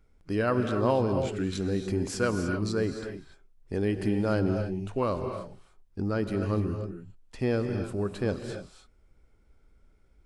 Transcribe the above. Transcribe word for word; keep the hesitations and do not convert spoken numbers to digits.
The average in all industries in eighteen seventy was eight, in eighteen ninety, twelve, in nineteen hundred, ten and four tenths.